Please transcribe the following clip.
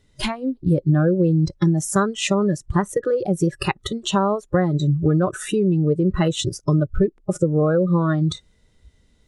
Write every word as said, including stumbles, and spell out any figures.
Came yet no wind, and the sun shone as placidly as if Captain Charles Brandon were not fuming with impatience on the poop of the Royal Hind.